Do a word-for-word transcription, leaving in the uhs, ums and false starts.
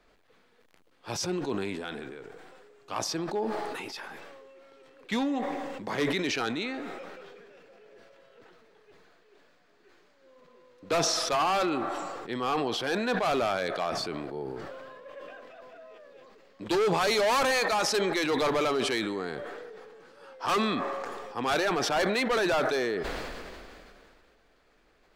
हसन को नहीं जाने दे रहे, कासिम को नहीं जाने दे। क्यों? भाई की निशानी है। दस साल इमाम हुसैन ने पाला है कासिम को। दो भाई और हैं कासिम के जो करबला में शहीद हुए हैं। हम हमारे यहां मसाइब नहीं पढ़े जाते,